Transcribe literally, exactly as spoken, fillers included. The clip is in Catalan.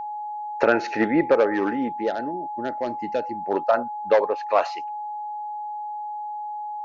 Transcriví per a violí i piano una quantitat important d'obres clàssiques.